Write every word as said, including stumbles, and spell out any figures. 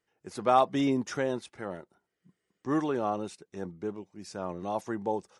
It's about being transparent, brutally honest, and biblically sound, and offering both